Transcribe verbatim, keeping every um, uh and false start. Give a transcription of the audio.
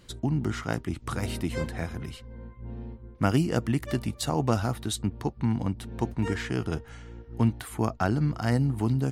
unbeschreiblich prächtig und herrlich. Marie erblickte die zauberhaftesten Puppen und Puppengeschirre und vor allem ein Wunder